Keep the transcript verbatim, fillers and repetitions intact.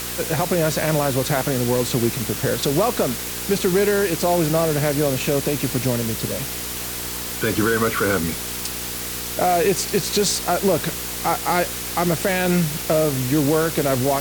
helping us analyze what's happening in the world so we can prepare. So welcome, Mister Ritter. It's always an honor to have you on the show. Thank you for joining me today. Thank you very much for having me. Uh, it's it's just, uh, look, I, I, I'm a fan of your work, and I've watched